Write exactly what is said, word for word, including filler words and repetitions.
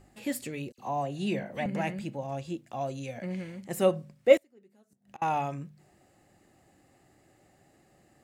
history all year, right? Mm-hmm. Black people all he, all year. Mm-hmm. And so basically because um,